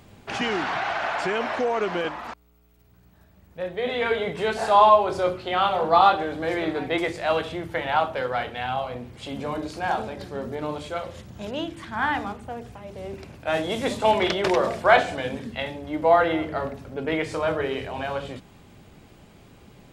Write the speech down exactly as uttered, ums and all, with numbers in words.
Q, Tim Quarterman. That video you just saw was of Kiana Rogers, maybe the biggest L S U fan out there right now, and she joins us now. Thanks for being on the show. Anytime. I'm so excited. Uh, you just told me you were a freshman, and you've already are the biggest celebrity on L S U.